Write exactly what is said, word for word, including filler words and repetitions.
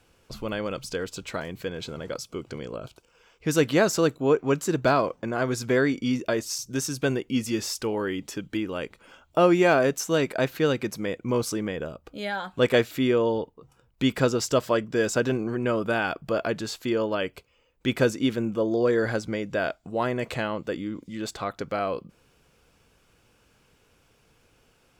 when I went upstairs to try and finish, and then I got spooked and we left. He was like, yeah, so like what what's it about? And I was very easy I this has been the easiest story to be like, oh yeah, it's like I feel like it's made mostly made up. Yeah. Like I feel because of stuff like this, I didn't know that, but I just feel like because even the lawyer has made that wine account that you you just talked about,